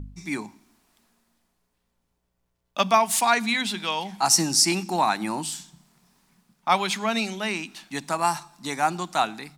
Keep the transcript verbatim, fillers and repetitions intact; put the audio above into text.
About five years ago, hace cinco años, I was running late. Yo estaba llegando tarde.